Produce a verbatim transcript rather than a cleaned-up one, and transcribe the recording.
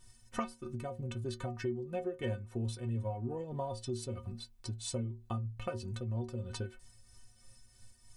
Trust that the government of this country will never again force any of our royal master's servants to so unpleasant an alternative.